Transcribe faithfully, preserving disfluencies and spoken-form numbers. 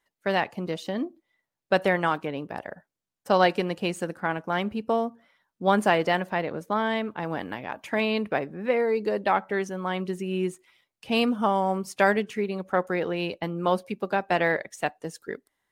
for that condition, but they're not getting better. So like in the case of the chronic Lyme people, once I identified it was Lyme, I went and I got trained by very good doctors in Lyme disease, came home, started treating appropriately, and most people got better except this group.